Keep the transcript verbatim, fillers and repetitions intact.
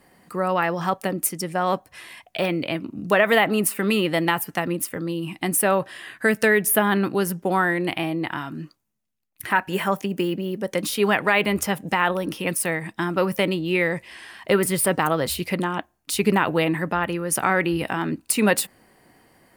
grow. I will help them to develop, and, and whatever that means for me, then that's what that means for me. And so her third son was born, and um, happy, healthy baby. But then she went right into battling cancer. Um, but within a year, it was just a battle that she could not, she could not win. Her body was already um, too much